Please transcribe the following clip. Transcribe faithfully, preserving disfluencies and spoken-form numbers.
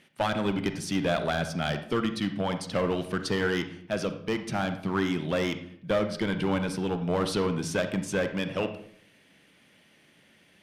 Finally, we get to see that last night. thirty-two points total for Terry. Has a big-time three late. Doug's going to join us a little more so in the second segment. Help